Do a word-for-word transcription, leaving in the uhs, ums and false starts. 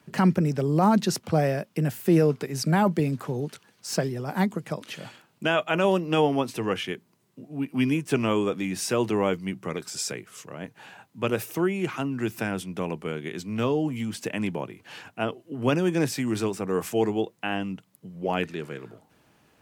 company, the largest player in a field that is now being called cellular agriculture. Now, I know no one wants to rush it. We, we need to know that these cell-derived meat products are safe, right? But a three hundred thousand dollars burger is no use to anybody. Uh, when are we going to see results that are affordable and widely available?